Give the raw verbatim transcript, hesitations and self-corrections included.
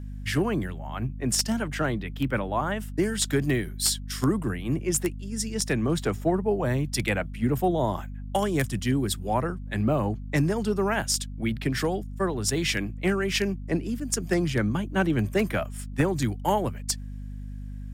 enjoying your lawn instead of trying to keep it alive? There's good news. TruGreen is the easiest and most affordable way to get a beautiful lawn. All you have to do is water and mow, and they'll do the rest. Weed control, fertilization, aeration, and even some things you might not even think of. They'll do all of it.